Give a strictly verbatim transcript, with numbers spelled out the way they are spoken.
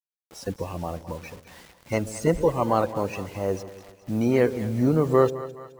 simple harmonic motion. And simple harmonic motion has near universal